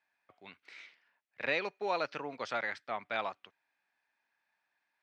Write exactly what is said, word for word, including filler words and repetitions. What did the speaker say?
kun reilu puolet runkosarjasta on pelattu.